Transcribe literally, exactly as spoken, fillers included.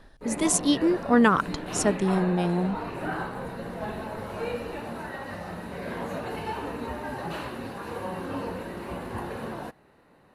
"Is this eaten or not?" said the young man.